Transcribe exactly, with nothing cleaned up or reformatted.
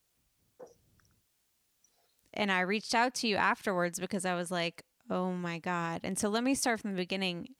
And I reached out to you afterwards because I was like, oh my God. And so let me start from the beginning.